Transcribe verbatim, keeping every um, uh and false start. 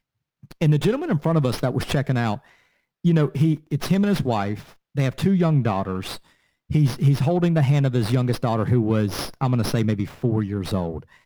And the gentleman in front of us that was checking out, you know, he it's him and his wife. They have two young daughters. He's he's holding the hand of his youngest daughter, who was, I'm going to say, maybe four years old.